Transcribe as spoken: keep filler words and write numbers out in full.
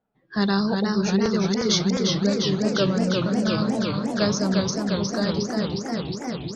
hari aho ubujurire wateje bugabanyijwe bwazamutse bwari